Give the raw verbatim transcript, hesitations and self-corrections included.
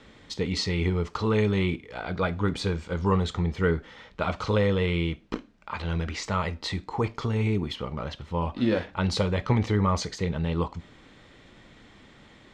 that you see who have clearly, uh, like groups of, of runners coming through, that have clearly, I don't know, maybe started too quickly. We've spoken about this before. Yeah. And so they're coming through mile sixteen and they look